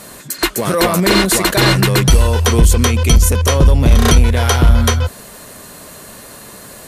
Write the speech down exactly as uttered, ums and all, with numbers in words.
Cuando, cuando yo cruzo mi quince todo me miran.